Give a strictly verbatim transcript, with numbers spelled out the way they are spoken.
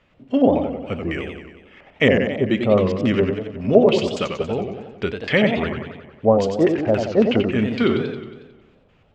on a deal, and it becomes even more susceptible to tampering once it has entered into it.